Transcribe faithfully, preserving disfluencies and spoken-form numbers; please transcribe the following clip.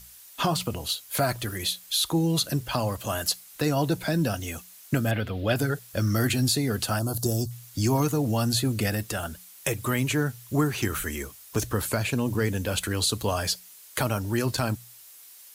Hospitals, factories, schools, and power plants, they all depend on you. No matter the weather, emergency, or time of day, you're the ones who get it done. At Grainger, we're here for you with professional-grade industrial supplies. Count on real-time